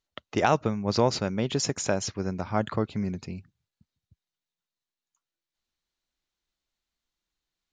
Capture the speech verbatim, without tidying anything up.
The album was also a major success within the hardcore community.